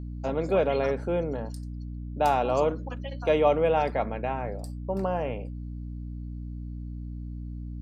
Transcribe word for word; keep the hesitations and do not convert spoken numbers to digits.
แล้วมันเกิดอะไรขึ้นนะด่าแล้วแกย้อนเวลากลับมาได้เหรอก็ไม่